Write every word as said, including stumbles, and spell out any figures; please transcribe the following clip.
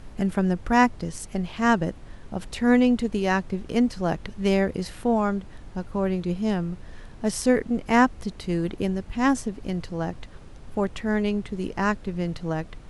and from the practice and habit of turning to the active intellect there is formed, according to him, a certain aptitude in the passive intellect for turning to the active intellect